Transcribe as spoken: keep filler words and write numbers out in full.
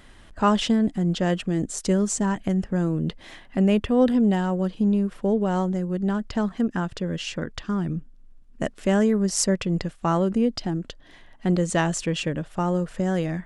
Caution and judgment still sat enthroned, and they told him now what he knew full well they would not tell him after a short time, that failure was certain to follow the attempt, and disaster sure to follow failure.